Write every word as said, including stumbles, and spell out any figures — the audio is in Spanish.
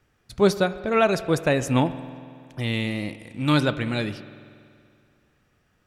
respuesta, pero la respuesta es no. Eh, no es la primera edición